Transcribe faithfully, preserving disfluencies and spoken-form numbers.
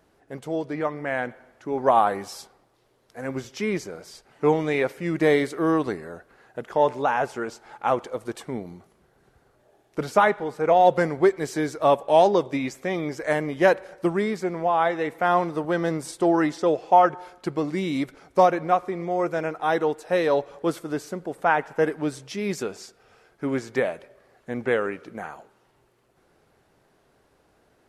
and told the young man to arise. And it was Jesus who only a few days earlier had called Lazarus out of the tomb. The disciples had all been witnesses of all of these things, and yet the reason why they found the women's story so hard to believe, thought it nothing more than an idle tale, was for the simple fact that it was Jesus who was dead and buried now.